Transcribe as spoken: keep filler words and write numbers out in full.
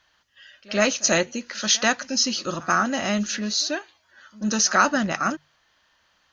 Gleichzeitig verstärkten sich urbane Einflüsse und es gab eine Anzahl